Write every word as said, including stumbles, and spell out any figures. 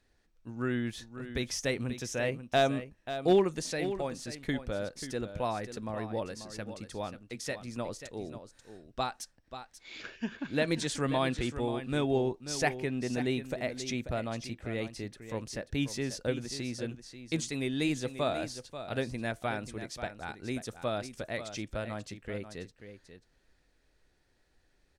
rude, rude big statement big to say. Statement to um, say. Um, all of the same points the same as Cooper, Cooper still apply still to Murray Wallace at seventy to one, except he's not as tall. But But let me just remind me just people, remind Millwall, Millwall second in the league for X G per ninety created from set pieces over the season. Interestingly, Leeds are first. I don't think their fans would expect that. Leeds are first for X G per ninety created.